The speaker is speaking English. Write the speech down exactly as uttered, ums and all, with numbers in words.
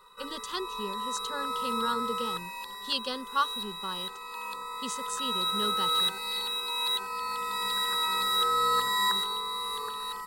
In the tenth year his turn came round again. He again profited by it. He succeeded no better.